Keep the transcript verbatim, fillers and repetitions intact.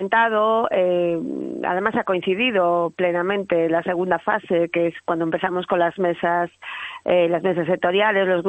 comentado, eh, además ha coincidido plenamente la segunda fase, que es cuando empezamos con las mesas, eh, las mesas sectoriales, los